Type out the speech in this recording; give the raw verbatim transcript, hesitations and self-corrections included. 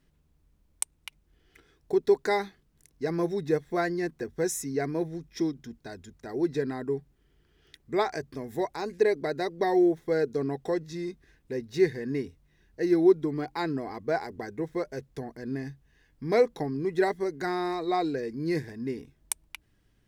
Kotoka yameŋudzeƒea nye teƒe si yameŋu tso dutadutawo dzena ɖo. Blaetɔ̃ vɔ adre gbadagbawo ƒe dɔnɔkɔdzi le dziehe nɛ eye wo dome anɔ abe agbadroƒe etɔ̃ ene. Melkom nudzraƒe gã la le nyiehe nɛ.